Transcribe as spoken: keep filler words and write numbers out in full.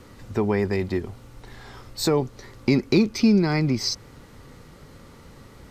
the way they do. So in eighteen ninety,